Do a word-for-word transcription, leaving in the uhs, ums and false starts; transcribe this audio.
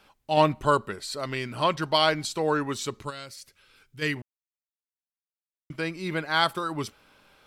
on purpose. I mean, Hunter Biden's story was suppressed. They thing even after it was